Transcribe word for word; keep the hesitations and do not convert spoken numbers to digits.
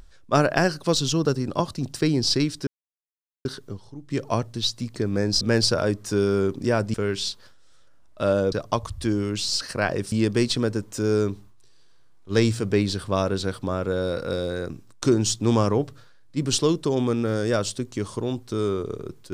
Maar eigenlijk was het zo dat in achttien tweeënzeventig een groepje artistieke mensen, mensen uit uh, ja, divers, uh, acteurs, schrijvers, die een beetje met het uh, leven bezig waren, zeg maar, uh, uh, kunst, noem maar op. Die besloten om een uh, ja, stukje grond uh, te